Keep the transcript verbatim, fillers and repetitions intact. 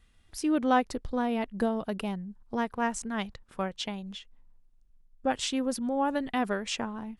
She would like to play at Go again, like last night, for a change. But she was more than ever shy.